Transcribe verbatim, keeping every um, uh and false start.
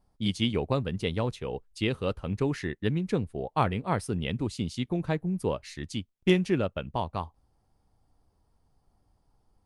以及有关文件要求，结合滕州市人民政府二零二四年度信息公开工作实际，编制了本报告。